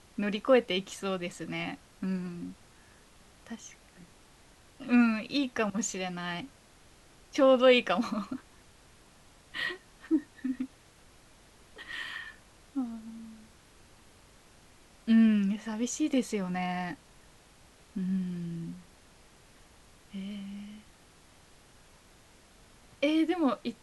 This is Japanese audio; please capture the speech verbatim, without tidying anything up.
乗り越えていきそうですね。うん。確かに。うん、いいかもしれない。ちょうどいいかも。うん、うん、寂しいですよね。うん。えー、えーでも、い